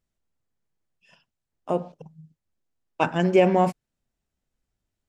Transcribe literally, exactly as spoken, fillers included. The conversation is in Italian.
Ok. Andiamo a